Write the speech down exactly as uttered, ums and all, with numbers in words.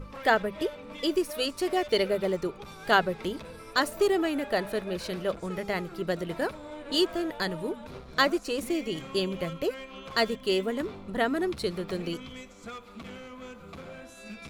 కాబట్టి ఇది స్వేచ్ఛగా తిరగగలదు కాబట్టి అస్థిరమైన కన్ఫర్మేషన్లో ఉండటానికి బదులుగా ఈథేన్ అణువు అది చేసేది ఏమిటంటే అది కేవలం భ్రమణం చెందుతుంది.